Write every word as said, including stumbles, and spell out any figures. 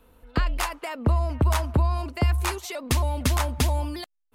I got that boom, boom, boom, that future boom, boom, boom.